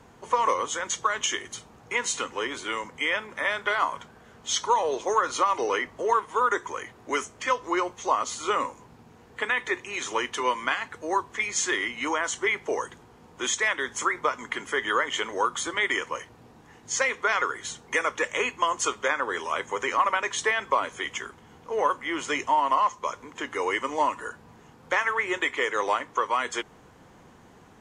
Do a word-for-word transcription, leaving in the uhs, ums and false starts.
Photos and spreadsheets. Instantly zoom in and out. Scroll horizontally or vertically with Tilt Wheel Plus Zoom. Connect it easily to a Mac or P C U S B port. The standard three-button configuration works immediately. Save batteries. Get up to eight months of battery life with the automatic standby feature, or use the on-off button to go even longer. Battery indicator light provides it.